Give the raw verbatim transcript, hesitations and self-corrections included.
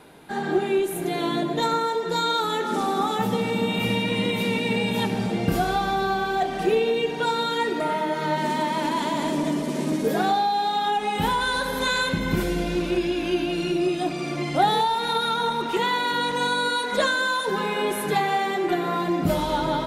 We stand on guard for thee. God, keep our land glorious and free. Oh, Canada, we stand on guard.